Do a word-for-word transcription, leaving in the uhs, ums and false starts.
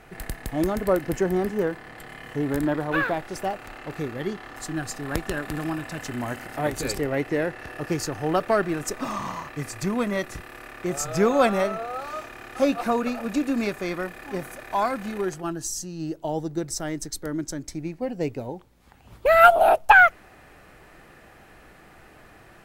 Hang on to boat. Put your hand here. Okay, remember how we practiced that? Okay, ready? So now stay right there. We don't want to touch it, Mark. All right, okay. So stay right there. Okay, so hold up, Barbie. Let's see. Oh, it's doing it. It's uh... doing it. Hey, Cody, would you do me a favor? If our viewers want to see all the good science experiments on T V, where do they go?